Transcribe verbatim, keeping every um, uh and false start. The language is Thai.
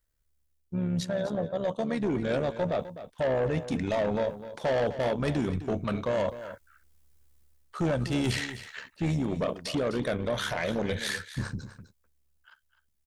อืมใช่แล้วเราก็เราก็ไม่ดื่มแล้วเราก็แบบพอได้กลิ่นเราก็พอพอไม่ดื่มปุ๊บมันก็เพื่อนที่ที่อยู่แบบเที่ยวด้วยกันก็หายหมดเลย